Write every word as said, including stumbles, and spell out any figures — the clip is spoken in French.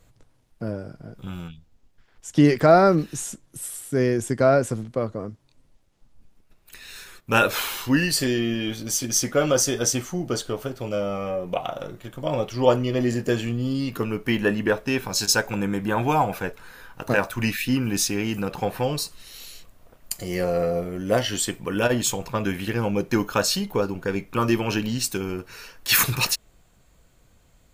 Euh, Hmm. Ce qui est quand même, c'est c'est quand même, ça fait peur quand même. Bah pff, oui, c'est c'est c'est quand même assez assez fou parce qu'en fait on a bah quelque part on a toujours admiré les États-Unis comme le pays de la liberté. Enfin c'est ça qu'on aimait bien voir en fait à Ouais. travers tous les films, les séries de notre enfance. Et euh, là, je sais, là, ils sont en train de virer en mode théocratie, quoi. Donc avec plein d'évangélistes euh, qui font partie